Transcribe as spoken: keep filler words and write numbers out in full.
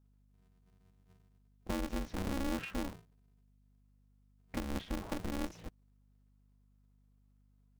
我已经学会无数跟你生活在一起。